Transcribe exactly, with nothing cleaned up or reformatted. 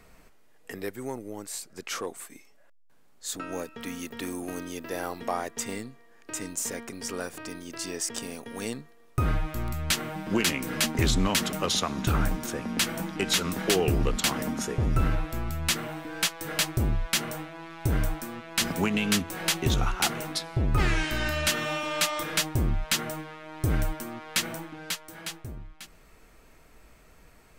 And everyone wants the trophy. So what do you do when you're down by ten? Ten seconds left and you just can't win? Winning is not a sometime thing. It's an all-the-time thing. Winning is a habit.